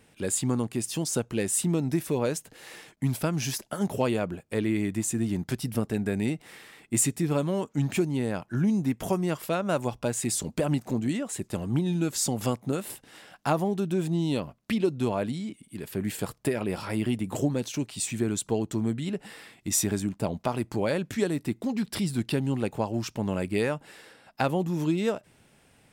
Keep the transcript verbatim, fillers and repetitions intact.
La Simone en question s'appelait Simone Desforest, une femme juste incroyable. Elle est décédée il y a une petite vingtaine d'années et c'était vraiment une pionnière, l'une des premières femmes à avoir passé son permis de conduire, c'était en mille neuf cent vingt-neuf. Avant de devenir pilote de rallye, il a fallu faire taire les railleries des gros machos qui suivaient le sport automobile et ses résultats ont parlé pour elle. Puis elle a été conductrice de camion de la Croix-Rouge pendant la guerre, avant d'ouvrir